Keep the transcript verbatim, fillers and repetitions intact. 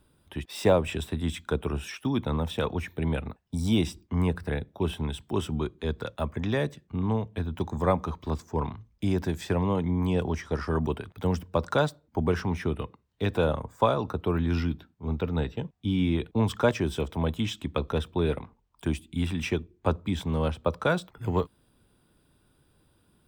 То есть вся вообще статистика, которая существует, она вся очень примерна. Есть некоторые косвенные способы это определять, но это только в рамках платформ. И это все равно не очень хорошо работает. Потому что подкаст, по большому счету, это файл, который лежит в интернете, и он скачивается автоматически подкаст-плеером. То есть если человек подписан на ваш подкаст,